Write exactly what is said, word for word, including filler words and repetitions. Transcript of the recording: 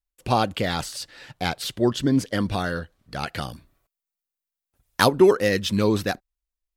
podcasts at sportsmans empire dot com. Outdoor Edge knows that